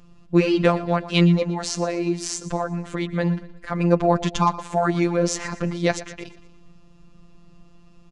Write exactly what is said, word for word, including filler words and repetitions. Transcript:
We don't want any more slaves, Barton Friedman. Coming aboard to talk for you as happened yesterday.